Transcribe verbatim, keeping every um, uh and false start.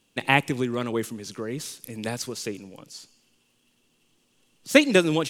and actively run away from his grace, and that's what Satan wants. Satan doesn't want